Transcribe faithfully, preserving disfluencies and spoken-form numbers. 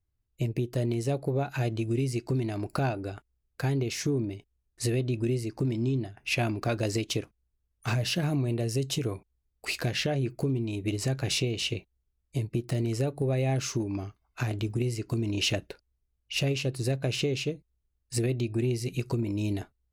empita neeza kuba aha digurizi ikumi na mukaaga kandi eshuume zibe digurizi ikumi niina shaaha mukaaga z'ekiro. Aha shaaha mwenda z'ekiro kuhika shaaha ikumi n'ibiri z'akasheeshe empita neeza kuba yaashuuma aha digurizi ikumi n'ishatu. Shaaha ishatu z'akasheeshe zibe digurizi ikumi niina.